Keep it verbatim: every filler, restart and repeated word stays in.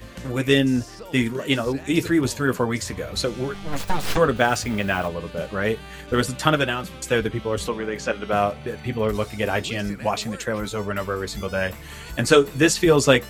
within the, you know, E three was three or four weeks ago, so we're, we're sort of basking in that a little bit, right? There was a ton of announcements there that people are still really excited about. People are looking at I G N, watching the trailers over and over every single day, and so this feels like